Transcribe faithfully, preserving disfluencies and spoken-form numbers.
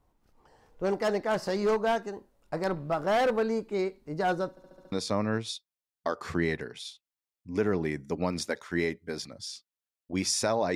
तो उनका निकाह सही होगा कि अगर बगैर वली के इजाजत। Business owners are creators, literally the ones that create business. We sell